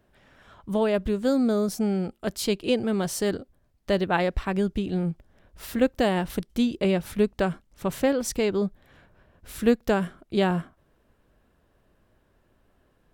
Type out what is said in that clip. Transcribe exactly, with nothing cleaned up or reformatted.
Hvor jeg blev ved med sådan at tjekke ind med mig selv, da det var, jeg pakkede bilen. Flygter jeg, fordi at jeg flygter fra fællesskabet? Flygter jeg